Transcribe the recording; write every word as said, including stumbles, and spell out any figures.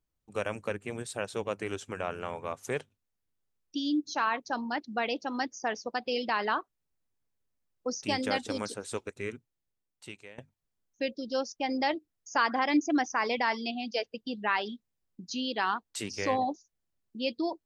गरम करके मुझे सरसों का तेल उसमें डालना होगा, फिर? तीन चार चम्मच बड़े चम्मच सरसों का तेल डाला। उसके तीन चार अंदर तुझ चम्मच सरसों का तेल। ठीक है। फिर तुझे उसके अंदर साधारण से मसाले डालने हैं, जैसे कि राई, जीरा, ठीक है। सौंफ। ये तू